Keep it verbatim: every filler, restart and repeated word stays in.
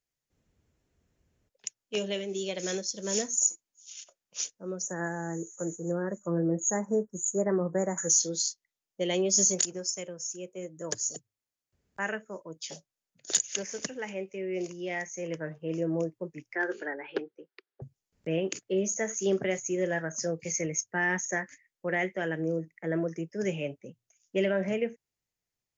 Dios le bendiga, hermanos y hermanas. Vamos a continuar con el mensaje. Quisiéramos ver a Jesús, del año sesenta y dos cero siete doce. Párrafo ocho. Nosotros, la gente hoy en día, hace el evangelio muy complicado para la gente. ¿Ven? Esa siempre ha sido la razón que se les pasa por alto a la, a la multitud de gente. Y el evangelio